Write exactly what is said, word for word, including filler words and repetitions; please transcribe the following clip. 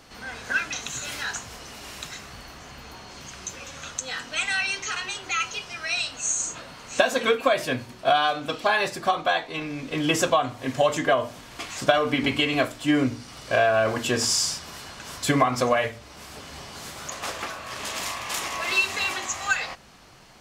When are you coming back in the race? That's a good question. Um, the plan is to come back in, in Lisbon, in Portugal. So that would be beginning of June, uh, which is two months away. What are your favorite sport?